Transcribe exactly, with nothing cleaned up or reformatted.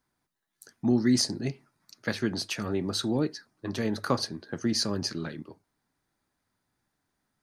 More recently, veterans Charlie Musselwhite and James Cotton have re-signed to the label.